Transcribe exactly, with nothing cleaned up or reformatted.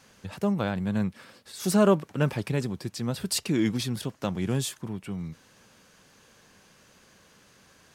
하던가요? 아니면은 수사로는 밝혀내지 못했지만 솔직히 의구심스럽다 뭐 이런 식으로 좀